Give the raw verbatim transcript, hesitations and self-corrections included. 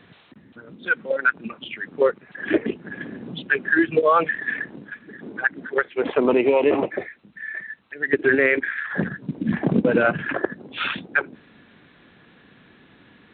That's it, boy. Nothing much to report. Just been cruising along, back and forth with somebody who I didn't ever get their name, but uh, I'm